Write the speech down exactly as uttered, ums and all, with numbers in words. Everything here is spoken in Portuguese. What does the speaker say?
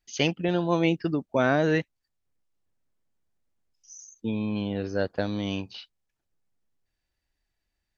Sempre no momento do quase. Sim, exatamente.